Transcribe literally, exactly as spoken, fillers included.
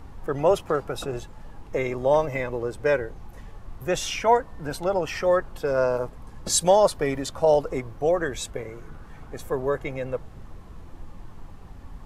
For most purposes, a long handle is better. This short, this little short, uh, small spade is called a border spade. It's for working in the